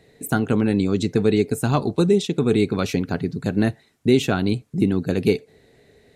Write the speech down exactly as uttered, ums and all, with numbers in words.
සංක්‍රමණ නියෝජිතවරියක සහ උපදේශකවරියක වශයෙන් කටයුතු කරන දේශානි දිනුගලගේ.